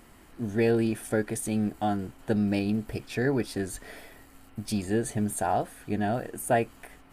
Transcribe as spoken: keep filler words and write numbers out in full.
really focusing on the main picture, which is Jesus himself. You know, it's like